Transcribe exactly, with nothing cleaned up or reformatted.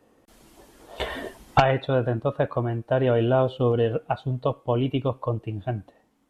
Ha hecho desde entonces comentarios aislados sobre asuntos políticos contingentes.